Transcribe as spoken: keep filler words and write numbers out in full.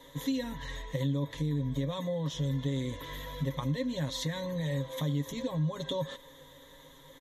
En lo que llevamos de, de pandemia se han eh, fallecido, han muerto